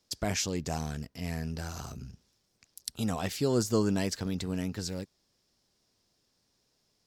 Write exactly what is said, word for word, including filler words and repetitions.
especially Don. And, um, you know, I feel as though the night's coming to an end because they're like,